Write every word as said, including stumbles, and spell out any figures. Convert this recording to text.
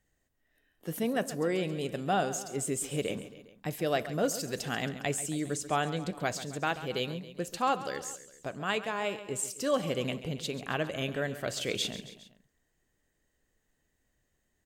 The thing that's worrying me the most is his hitting. I feel like most of the time I see you responding to questions about hitting with toddlers, but my guy is still hitting and pinching out of anger and frustration.